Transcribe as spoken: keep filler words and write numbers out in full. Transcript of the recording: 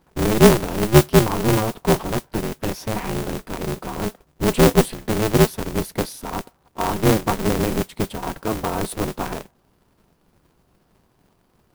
میری ادائیگی کی معلومات کو غلط طریقے سے ہینڈل کرنے کا مجھے اس ڈلیوری سروس کے ساتھ آگے بڑھنے میں ہچکچاہٹ کا باعث بنتا ہے۔